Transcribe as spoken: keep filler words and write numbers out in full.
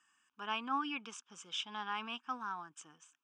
But I know your disposition, and I make allowances.